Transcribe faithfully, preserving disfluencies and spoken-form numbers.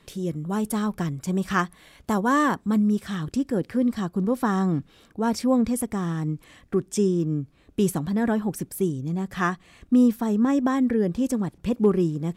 เทียนไหว้เจ้ากันใช่ไหมคะแต่ว่ามันมีข่าวที่เกิดขึ้นค่ะคุณผู้ฟังว่าช่วงเทศกาลตรุษจีนปีสองพันห้าร้อยหกสิบสี่เนี่ยนะคะมีไฟไหม้บ้านเรือนที่จังหวัดเพชรบุรีนะ